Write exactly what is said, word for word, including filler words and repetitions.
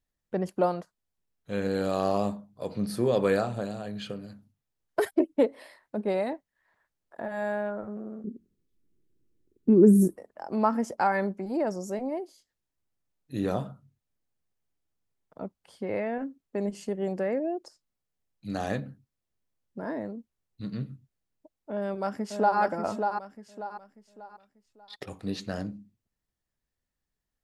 Bin ich blond? Ja, ab und zu, aber ja, ja, eigentlich schon, ja. Okay. Ähm, Mache ich R und B, also singe ich? Ja, Okay. Bin ich Shirin David? nein, Nein. mhm. Äh, mache ich Äh, Schlager? Mach ich Schlager? Ich glaube nicht, nein.